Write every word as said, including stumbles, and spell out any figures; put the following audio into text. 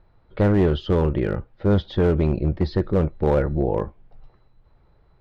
Carrier soldier, first serving in the Second Boer War.